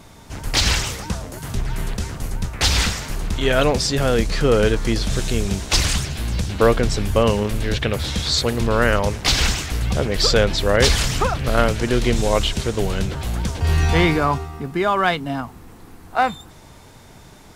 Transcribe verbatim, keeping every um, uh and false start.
Yeah, I don't see how he could if he's freaking broken some bone. You're just gonna swing him around. That makes sense, right? Uh, video game logic for the win. There you go. You'll be alright now. Um,